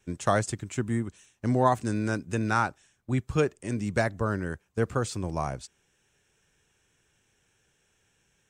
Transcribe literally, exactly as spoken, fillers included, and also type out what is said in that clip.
and tries to contribute. And more often than, than not, we put in the back burner their personal lives.